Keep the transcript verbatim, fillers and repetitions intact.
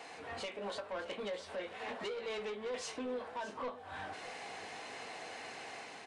Isipin mo sa fourteen years pa eh. Di eleven years yung ano.